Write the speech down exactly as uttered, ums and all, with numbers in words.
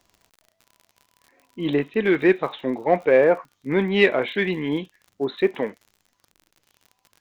Il est élevé par son grand-père, meunier à Chevigny, au Seyton.